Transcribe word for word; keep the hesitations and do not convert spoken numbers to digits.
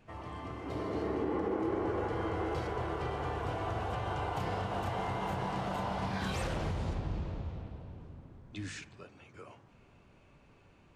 You should let me go.